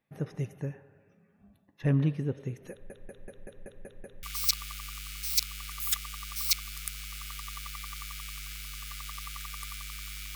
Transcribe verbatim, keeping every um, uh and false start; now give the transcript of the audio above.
तरफ देखता है, फैमिली की तरफ देखता है।